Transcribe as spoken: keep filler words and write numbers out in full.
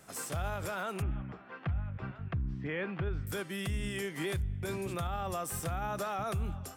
Саған сен бізді биік еттің аласадан.